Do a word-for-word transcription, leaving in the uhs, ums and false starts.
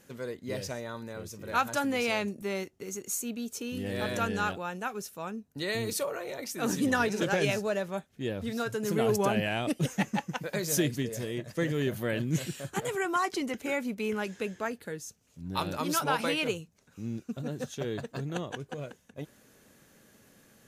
About it. Yes, yes, I am nervous about it. I've done the um the is it C B T? Yeah, I've done yeah, that yeah. one. That was fun. Yeah, it's all right actually. Oh no, I did that. Yeah, whatever. Yeah, you've not done the it's real a nice one. Day out. C B T. Bring all your friends. I never imagined a pair of you being like big bikers. No. I'm, I'm You're not that biker. hairy. Mm, oh, that's true. We're not. We're quite.